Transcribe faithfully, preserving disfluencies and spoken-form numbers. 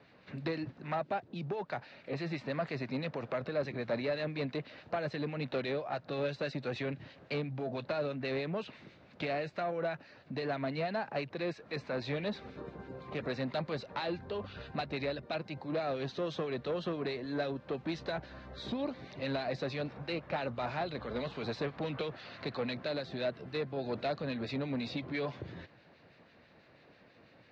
del mapa IBOCA, ese sistema que se tiene por parte de la Secretaría de Ambiente para hacerle monitoreo a toda esta situación en Bogotá, donde vemos que a esta hora de la mañana hay tres estaciones que presentan pues alto material particulado, esto sobre todo sobre la autopista sur en la estación de Carvajal. Recordemos pues ese punto que conecta la ciudad de Bogotá con el vecino municipio